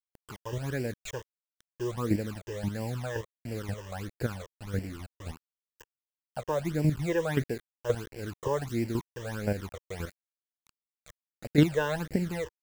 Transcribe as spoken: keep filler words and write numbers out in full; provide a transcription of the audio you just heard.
Orang ada വായിക്കാണ് വലിയ. അപ്പോൾ അതിഗംഭീരമായിട്ട് അത് റെക്കോർഡ് ചെയ്തു എന്നുള്ളൊരു പ്രത്യേകത. അപ്പോൾ ഈ ഗാനത്തിൻ്റെ